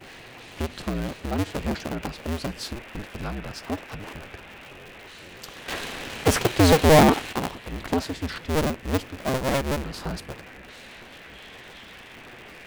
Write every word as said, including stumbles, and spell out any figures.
wie teuer manche Hersteller das umsetzen und wie lange das auch anhält. Es gibt diese Rohre auch im klassischen Stil, nicht mit Allradio, das heißt mit